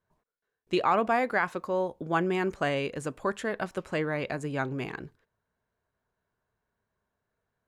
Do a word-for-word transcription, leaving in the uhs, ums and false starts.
The autobiographical one-man play is a portrait of the playwright as a young man.